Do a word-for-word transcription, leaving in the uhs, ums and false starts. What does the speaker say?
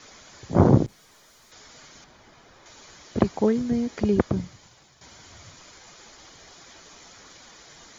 Прикольные клипы.